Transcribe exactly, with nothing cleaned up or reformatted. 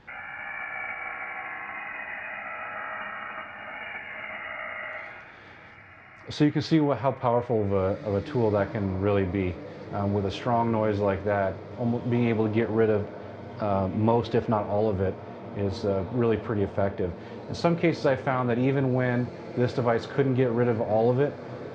So you can see what, how powerful of a, of a tool that can really be. Um, with a strong noise like that, almost being able to get rid of uh, most, if not all of it, is uh, really pretty effective. In some cases I found that even when this device couldn't get rid of all of it,